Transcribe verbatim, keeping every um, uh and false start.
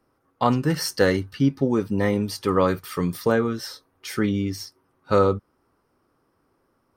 On this day people with names derived from flowers, trees, herbs,